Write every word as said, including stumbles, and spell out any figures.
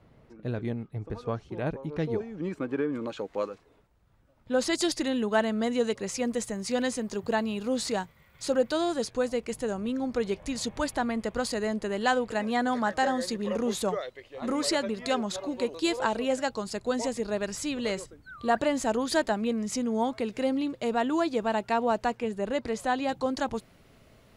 El avión empezó a girar y cayó. Los hechos tienen lugar en medio de crecientes tensiones entre Ucrania y Rusia, sobre todo después de que este domingo un proyectil supuestamente procedente del lado ucraniano matara a un civil ruso. Rusia advirtió a Moscú que Kiev arriesga consecuencias irreversibles. La prensa rusa también insinuó que el Kremlin evalúa llevar a cabo ataques de represalia contra